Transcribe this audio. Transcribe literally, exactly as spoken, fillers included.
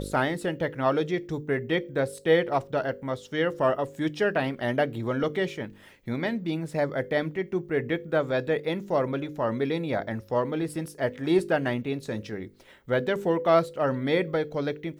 science and technology to predict the state of the atmosphere for a future time and a given location. Human beings have attempted to predict the weather informally for millennia and formally since at least the nineteenth century. Weather forecasts are made by collecting